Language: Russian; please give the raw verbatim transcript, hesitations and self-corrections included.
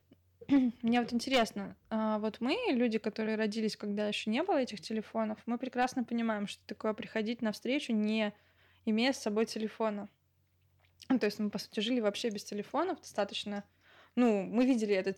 Мне вот интересно, вот мы, люди, которые родились, когда еще не было этих телефонов, мы прекрасно понимаем, что такое приходить на встречу, не имея с собой телефона. То есть мы, по сути, жили вообще без телефонов, достаточно... Ну, мы видели это